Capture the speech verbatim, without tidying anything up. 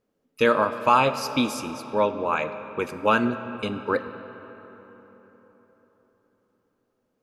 There are five species worldwide, with one in Britain.